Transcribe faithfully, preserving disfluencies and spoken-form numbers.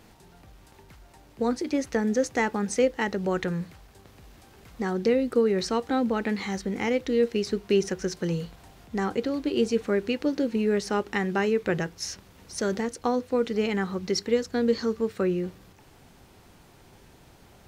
Once it is done, just tap on save at the bottom. Now there you go, your shop now button has been added to your Facebook page successfully. Now it will be easy for people to view your shop and buy your products. So that's all for today, and I hope this video is going to be helpful for you.